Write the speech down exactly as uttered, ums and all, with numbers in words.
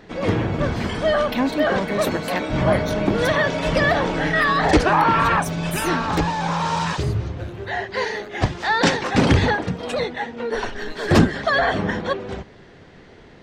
County borders were kept largely intact.